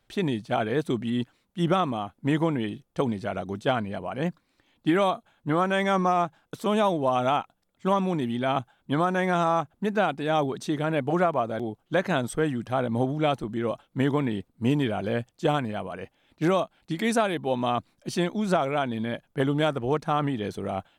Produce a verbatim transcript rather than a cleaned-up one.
ဖြစ်နေကြတယ်ဆိုပြီးပြည်ပမှာမိခွန်းတွေထုတ်နေကြတာကိုကြားနေရပါတယ်ဒီတော့မြန်မာနိုင်ငံမှာအစွန်းရောက်ဝါဒလွှမ်းမိုးနေပြီလားမြန်မာနိုင်ငံဟာမေတ္တာတရားကိုအခြေခံတဲ့ဗုဒ္ဓဘာသာကိုလက်ခံဆွဲယူထားတယ်မဟုတ်ဘူးလားဆိုပြီးတော့မိခွန်းတွေမင်းနေတာလဲကြားနေရပါတယ်ဒီတော့ဒီကိစ္စတွေပေါ်မှာအရှင်ဥဇာဂရအနေနဲ့ဘယ်လိုများသဘောထားမိတယ်ဆိုတာ